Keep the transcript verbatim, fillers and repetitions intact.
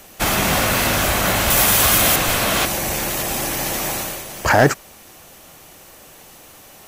排除